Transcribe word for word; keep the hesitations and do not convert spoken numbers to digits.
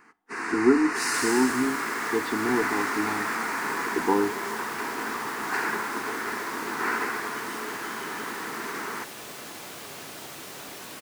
The wind told me what you know about life, the boy.